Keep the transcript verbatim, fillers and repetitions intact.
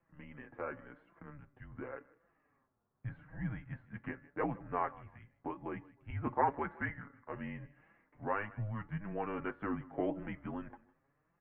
main antagonist, for them to do that is really, is again, that was not easy. But, like, he's a complex figure. I mean, Ryan Coogler didn't want to necessarily call him a villain.